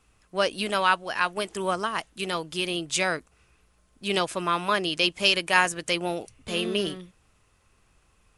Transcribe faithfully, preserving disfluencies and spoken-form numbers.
What, you know, I, I went through a lot, you know, getting jerked, you know, for my money. They pay the guys, but they won't pay mm. me.